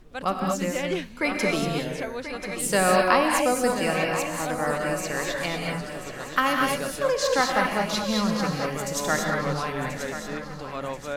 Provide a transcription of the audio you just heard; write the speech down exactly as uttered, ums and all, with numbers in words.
Welcome, Sue. Great to be here. So I spoke with Delia as part of our research, and I was really struck by how challenging it is to start your own winery.